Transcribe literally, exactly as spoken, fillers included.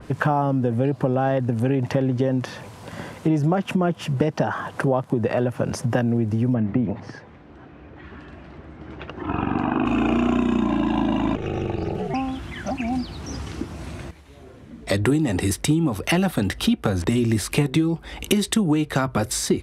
They're calm, they're very polite, they're very intelligent. It is much, much better to work with the elephants than with human beings. Edwin and his team of elephant keepers' daily schedule is to wake up at six